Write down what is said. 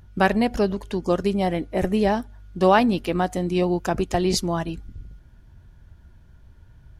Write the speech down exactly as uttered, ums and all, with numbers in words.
Barne produktu gordinaren erdia dohainik ematen diogu kapitalismoari.